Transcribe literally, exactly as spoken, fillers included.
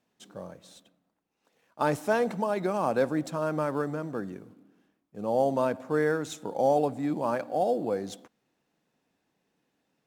Christ. I thank my God every time I remember you. In all my prayers for all of you, I always pray